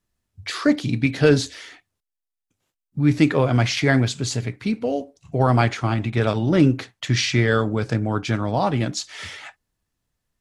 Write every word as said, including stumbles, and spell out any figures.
tricky because we think, oh, am I sharing with specific people, or am I trying to get a link to share with a more general audience?